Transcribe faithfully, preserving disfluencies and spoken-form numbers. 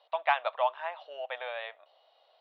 ต้องการแบบร้องไห้โฮไปเลย